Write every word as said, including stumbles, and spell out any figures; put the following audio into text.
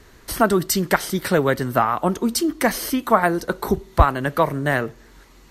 nad wyt ti'n gallu clywed yn dda, ond wyt ti'n gallu gweld y cwpan yn y gornel?